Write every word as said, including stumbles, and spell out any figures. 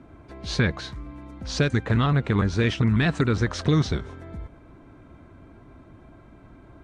six. Set the canonicalization method as exclusive.